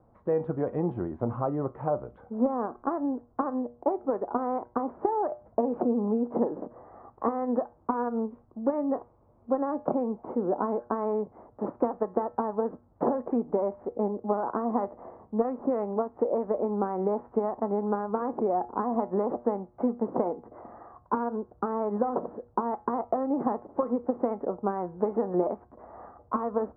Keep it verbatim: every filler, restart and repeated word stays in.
extent of your injuries and how you recovered. Yeah, and, and Edward, I, I fell eighteen metres, and um, when when I came to, I, I discovered that I was totally deaf. In well, I had no hearing whatsoever in my left ear, and in my right ear, I had less than two percent. Um, I lost. I, I only had forty percent of my vision left. I was